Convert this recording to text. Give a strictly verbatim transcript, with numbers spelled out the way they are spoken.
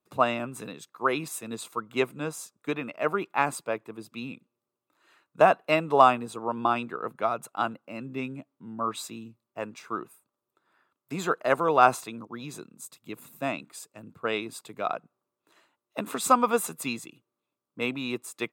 plans and his grace and his forgiveness, good in every aspect of his being. That end line is a reminder of God's unending mercy and truth. These are everlasting reasons to give thanks and praise to God. And for some of us, it's easy. Maybe it's